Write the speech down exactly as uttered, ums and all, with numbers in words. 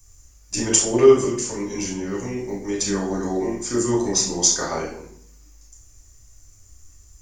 Die Methode wird von Ingenieuren und Meteorologen für wirkungslos gehalten.